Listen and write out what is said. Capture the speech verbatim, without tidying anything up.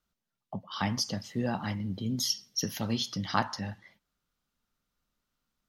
Ob Heinz dafür einen Dienst zu verrichten hatte